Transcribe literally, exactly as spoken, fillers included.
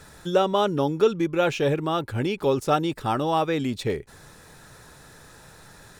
જિલ્લામાં નોન્ગલબિબ્રા શહેરમાં ઘણી કોલસાની ખાણો આવેલી છે.